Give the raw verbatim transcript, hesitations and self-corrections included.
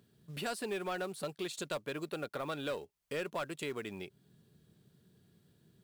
అభ్యాస నిర్మాణం సంక్లిష్టత పెరుగుతున్న క్రమంలో ఏర్పాటు చేయబడింది.